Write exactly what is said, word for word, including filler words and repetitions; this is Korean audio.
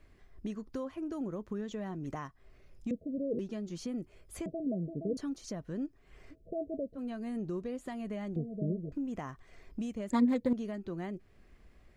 미국도 행동으로 보여줘야 합니다. 유튜브로 의견 주신 세종만지구 청취자분, 트럼프 대통령은 노벨상에 대한 욕심이 큽니다. 미 대선 활동 기간 동안